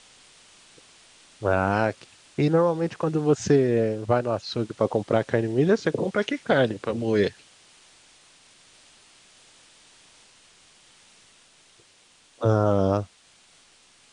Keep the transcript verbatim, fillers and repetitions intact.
Ah, e normalmente quando você vai no açougue para comprar carne moída, você compra que carne para moer? Ah,